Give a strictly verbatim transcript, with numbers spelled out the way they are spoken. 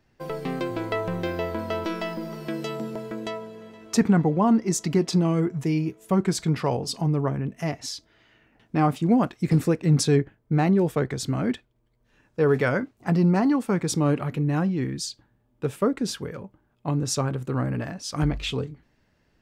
Tip number one is to get to know the focus controls on the Ronin S. Now, if you want, you can flick into manual focus mode. There we go. And in manual focus mode, I can now use the focus wheel on the side of the Ronin S. I'm actually